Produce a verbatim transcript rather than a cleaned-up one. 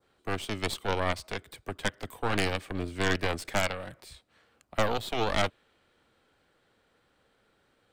versus viscoelastic to protect the cornea from this very dense cataracts. I also will add